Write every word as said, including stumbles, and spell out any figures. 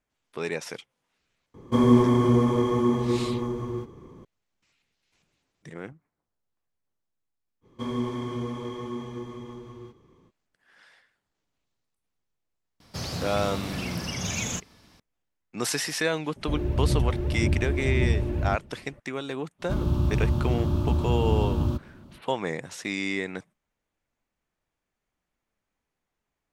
Podría ser. Dime. Am, no sé si sea un gusto culposo porque creo que a harta gente igual le gusta, pero es como un poco fome, así en